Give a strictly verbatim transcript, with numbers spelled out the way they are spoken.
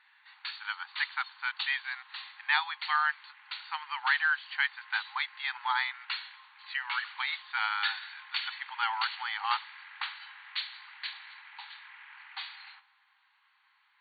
instead of a six-episode season. And now we've learned some of the writers' choices that might be in line to replace uh, the people that were originally on